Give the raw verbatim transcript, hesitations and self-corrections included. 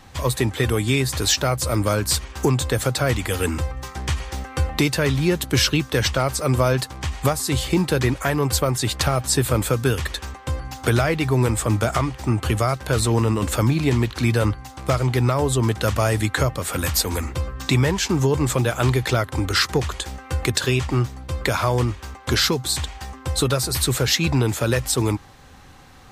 aus den Plädoyers des Staatsanwalts und der Verteidigerin. Detailliert beschrieb der Staatsanwalt, was sich hinter den einundzwanzig Tatziffern verbirgt. Beleidigungen von Beamten, Privatpersonen und Familienmitgliedern waren genauso mit dabei wie Körperverletzungen. Die Menschen wurden von der Angeklagten bespuckt, getreten, gehauen, geschubst, sodass es zu verschiedenen Verletzungen